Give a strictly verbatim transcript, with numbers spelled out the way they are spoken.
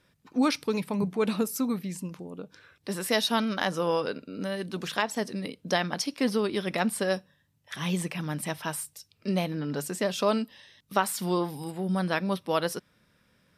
ursprünglich von Geburt aus zugewiesen wurde. Das ist ja schon, also ne, du beschreibst halt in deinem Artikel so ihre ganze Reise, kann man es ja fast nennen. Und das ist ja schon was, wo, wo man sagen muss, boah, das ist